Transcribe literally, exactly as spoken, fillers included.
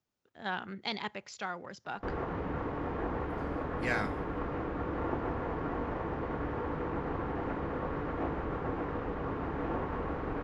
um, an epic Star Wars book. Yeah.